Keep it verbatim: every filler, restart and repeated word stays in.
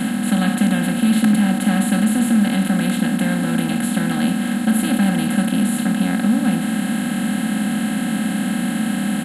Selected notification tab test. So this is some of the information that they're loading externally. Let's see if I have any cookies from here. Oh, I